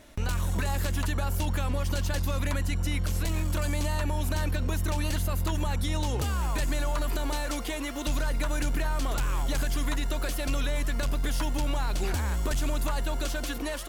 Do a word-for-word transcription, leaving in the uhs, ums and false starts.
Бля, я хочу тебя, сука, можешь начать твое время тик-тик. Трой меня, и мы узнаем, как быстро уедешь со стул в могилу. Пять миллионов на моей руке, не буду врать, говорю прямо. Я хочу видеть только семь нулей, тогда подпишу бумагу. Почему твоя тёлка шепчет мне, что